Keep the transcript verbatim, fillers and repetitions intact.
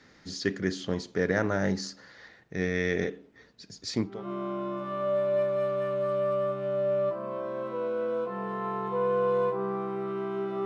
de secreções perianais, é, sintomas...